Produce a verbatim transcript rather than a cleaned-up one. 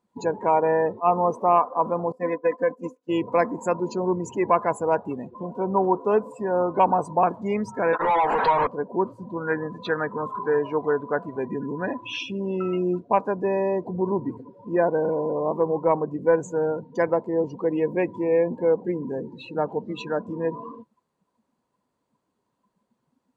Încercare. Anul ăsta avem o serie de cărți escape, practic să aduci un room escape acasă la tine. Între noutăți, gama Smart Games, care nu am avut anul trecut, sunt unele dintre cele mai cunoscute jocuri educative din lume, și partea de cubul Rubik. Iar avem o gamă diversă, chiar dacă e o jucărie veche, încă prinde și la copii și la tineri.